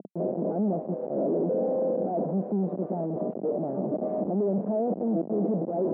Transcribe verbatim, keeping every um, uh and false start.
unnecessarily, but he seems resigned to it now, and the entire thing painted right